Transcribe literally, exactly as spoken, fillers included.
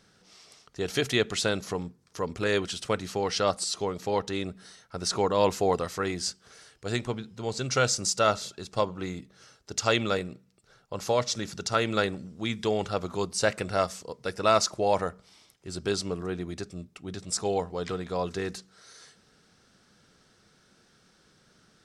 They had fifty-eight percent from, from play, which is twenty-four shots, scoring fourteen, and they scored all four of their frees. But I think probably the most interesting stat is probably the timeline. Unfortunately for the timeline, we don't have a good second half. Like the last quarter is abysmal, really. We didn't we didn't score while Donegal did.